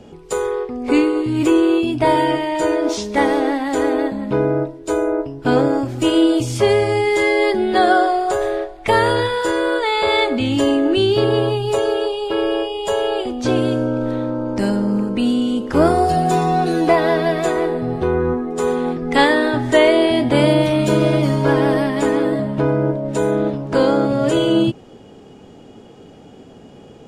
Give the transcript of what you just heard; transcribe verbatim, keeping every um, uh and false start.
降り出したオフィスの帰り道、飛び込んだカフェでは恋